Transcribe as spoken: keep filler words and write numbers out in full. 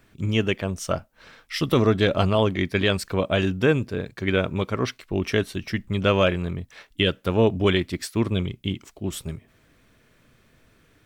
не до конца. Что-то вроде аналога итальянского аль денте, когда макарошки получаются чуть недоваренными и оттого более текстурными и вкусными.